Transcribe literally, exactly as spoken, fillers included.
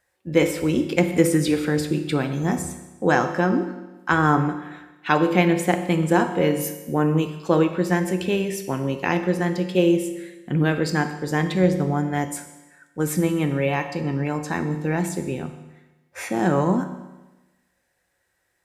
This week, if this is your first week joining us, welcome. Um, how we kind of set things up is one week Chloe presents a case, one week I present a case, and whoever's not the presenter is the one that's listening and reacting in real time with the rest of you. So,